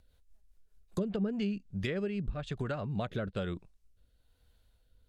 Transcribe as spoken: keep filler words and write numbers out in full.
కొంతమంది దేవరీ భాష కూడా మాట్లాడతారు.